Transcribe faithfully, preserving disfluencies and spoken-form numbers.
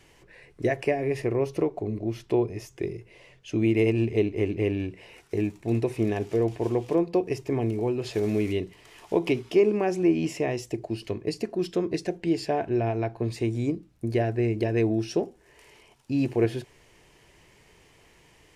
Ya que haga ese rostro, con gusto este, subiré el, el, el, el, el punto final. Pero por lo pronto este manigoldo se ve muy bien. Ok, ¿qué más le hice a este custom? Este custom, esta pieza la, la conseguí ya de, ya de uso. Y por eso es...